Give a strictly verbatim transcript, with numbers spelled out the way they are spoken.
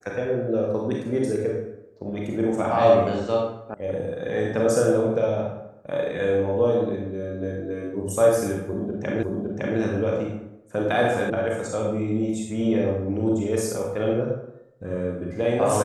فتعمل تطبيق كبير زي كده، تطبيق كبير وفعّال آه يعني. بالضبط. آآ أنت مثلًا لو أنت آآ موضوع ال ال ال ال الwebsites اللي أنت بتعملها اللي أنت بتعملها دلوقتي، فأنت عارف أنت عارفها سواء بPHP أو بNode.js أو الكلام ده، آآ بتلاقي نفسك آه.